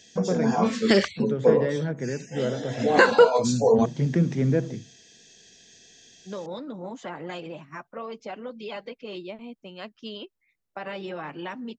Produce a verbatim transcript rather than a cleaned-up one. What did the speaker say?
No, perrito. Entonces ella iba a querer ayudar a pasar. ¿Cómo? ¿Quién te entiende a ti? No, no, o sea, la idea es aprovechar los días de que ellas estén aquí para llevarlas mi-